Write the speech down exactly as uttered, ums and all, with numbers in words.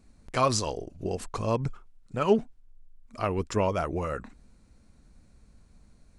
Guzzle, wolf cub. No? I withdraw that word.